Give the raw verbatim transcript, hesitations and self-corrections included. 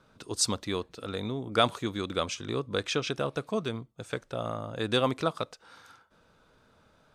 עוצמתיות עלינו, גם חיוביות, גם שליליות, בהקשר שתיארת קודם, אפקט היעדר המקלחת.